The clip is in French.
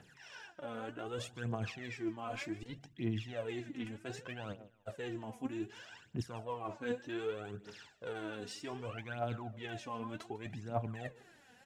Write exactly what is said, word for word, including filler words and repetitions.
euh, dans un supermarché, je marche vite et j'y arrive et je fais ce que j'ai à faire. Je m'en fous de, de savoir en fait euh, euh, si on me regarde ou bien si on va me trouver bizarre, mais